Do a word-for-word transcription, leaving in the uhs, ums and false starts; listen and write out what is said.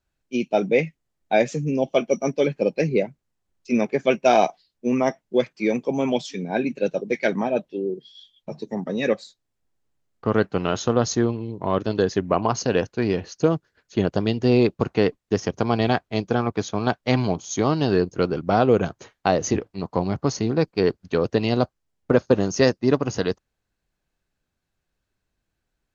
y tal vez a veces no falta tanto la estrategia, sino que falta una cuestión como emocional y tratar de calmar a tus, a tus compañeros. Correcto, no es solo así un orden de decir vamos a hacer esto y esto, sino también de, porque de cierta manera entran lo que son las emociones dentro del Valorant, a decir, no, ¿cómo es posible que yo tenía la preferencia de tiro, pero salió